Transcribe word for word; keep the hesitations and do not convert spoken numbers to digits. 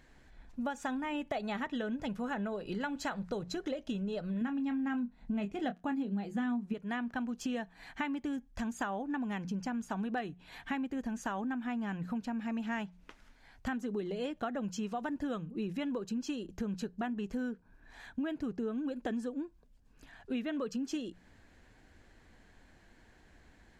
Vào sáng nay, tại Nhà hát lớn thành phố Hà Nội long trọng tổ chức lễ kỷ niệm năm mươi lăm năm ngày thiết lập quan hệ ngoại giao Việt Nam-Campuchia hai mươi tư tháng sáu năm một nghìn chín trăm sáu mươi bảy, hai mươi tư tháng sáu năm hai nghìn không trăm hai mươi hai. Tham dự buổi lễ có đồng chí Võ Văn Thưởng, Ủy viên Bộ Chính trị, Thường trực Ban Bí thư, nguyên Thủ tướng Nguyễn Tấn Dũng, Ủy viên Bộ Chính trị,